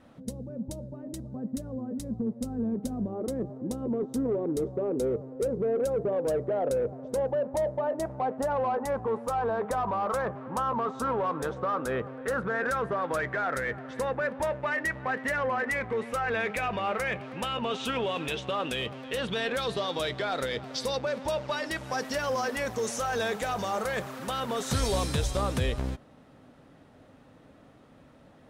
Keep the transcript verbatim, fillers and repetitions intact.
Чтобы попали по телу, они кусали комары. Мама шила мне штаны из березовой коры. Чтобы попали по телу, они кусали комары. Мама шила мне штаны из березовой коры. Чтобы попали по телу, они кусали комары. Мама шила мне штаны из березовой коры. Чтобы попали по телу, они кусали комары. Мама шила мне штаны.